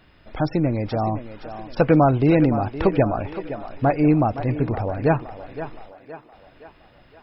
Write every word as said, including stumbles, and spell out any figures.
ဖန်ဆီးနိုင်ခဲ့ကြောင်းစက်တင်ဘာ၄ရက်နေ့မှာထုတ်ပြန်ပါတယ်။မအေးမှာသတင်းပေးပို့ထားပါတယ်ဗျာ။